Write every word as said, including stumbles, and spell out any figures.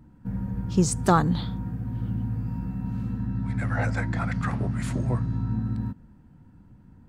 He's done. We never had that kind of trouble before.